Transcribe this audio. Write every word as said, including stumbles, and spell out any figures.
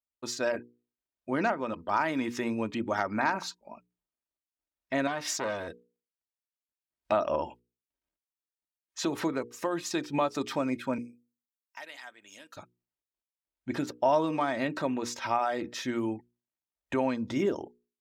said, we're not going to buy anything when people have masks on. And I said, uh-oh. So for the first six months of twenty twenty, I didn't have any income because all of my income was tied to doing deals.